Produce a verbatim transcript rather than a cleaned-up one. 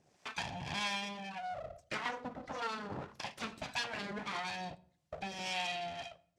un poco como esta etapa madura de, de